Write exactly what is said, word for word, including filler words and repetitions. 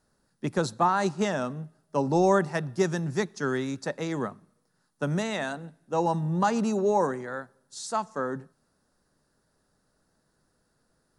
because by him the Lord had given victory to Aram. The man, though a mighty warrior, suffered